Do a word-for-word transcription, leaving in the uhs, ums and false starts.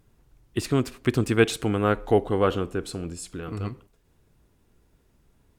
Искам да те попитам, ти вече спомена колко е важна на теб самодисциплината. Mm-hmm.